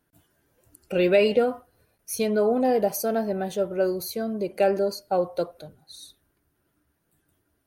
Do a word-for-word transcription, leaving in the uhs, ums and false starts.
Ribeiro, siendo una de las zonas de mayor producción de caldos autóctonos.